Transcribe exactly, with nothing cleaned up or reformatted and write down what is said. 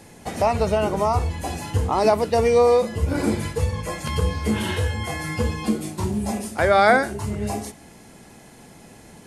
Tanto sana como. Ah, la foto, amigo. Ahí va, ¿eh?